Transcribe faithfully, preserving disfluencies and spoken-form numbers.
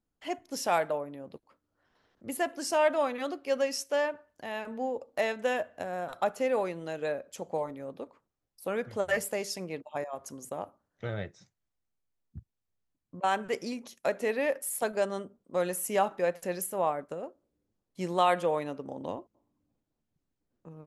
Hep dışarıda oynuyorduk. Biz hep dışarıda oynuyorduk ya da işte e, bu evde e, Atari oyunları çok oynuyorduk. Sonra bir PlayStation girdi hayatımıza. Evet. Ben de ilk Atari Saga'nın böyle siyah bir Atari'si vardı. Yıllarca oynadım onu.